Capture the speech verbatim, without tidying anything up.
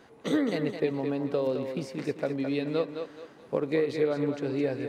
en este momento difícil que están viviendo, porque llevan muchos días de